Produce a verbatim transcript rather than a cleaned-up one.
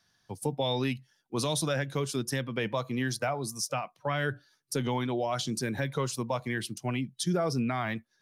Football League, was also the head coach of the Tampa Bay Buccaneers. That was the stop prior to going to Washington. Head coach of the Buccaneers from two thousand nine